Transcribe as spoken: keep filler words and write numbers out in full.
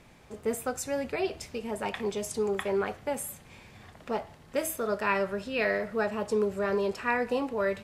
This looks really great because I can just move in like this. But this little guy over here, who I've had to move around the entire game board,